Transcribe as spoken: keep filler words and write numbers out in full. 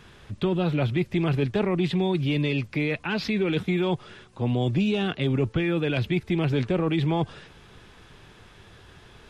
todas las víctimas del terrorismo y en el que ha sido elegido como Día Europeo de las Víctimas del Terrorismo